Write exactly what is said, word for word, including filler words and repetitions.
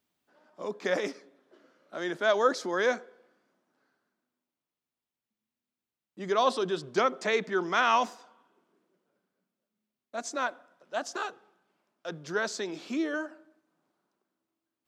Okay. I mean, if that works for you. You could also just duct tape your mouth. That's not, that's not addressing here.